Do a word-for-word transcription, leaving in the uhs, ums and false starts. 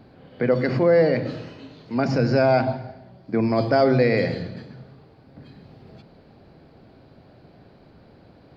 pero que fue más allá de un notable